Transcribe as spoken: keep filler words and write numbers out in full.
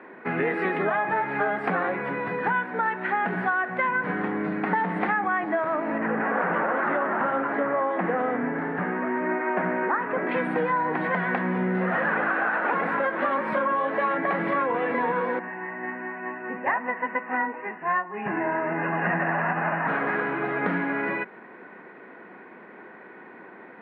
This is love at first sight. Cause my pants are down, that's how I know. Cause your pants are all done, like a pissy old tramp. Cause the pants are all down, that's how I know. The gathers of the pants is how we know.